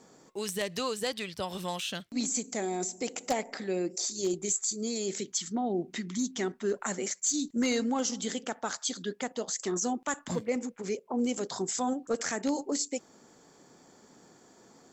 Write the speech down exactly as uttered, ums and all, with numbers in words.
Aux ados, aux adultes en revanche. Oui, c'est un spectacle qui est destiné effectivement au public un peu averti. Mais moi, je dirais qu'à partir de quatorze quinze ans, pas de problème, vous pouvez emmener votre enfant, votre ado au spectacle.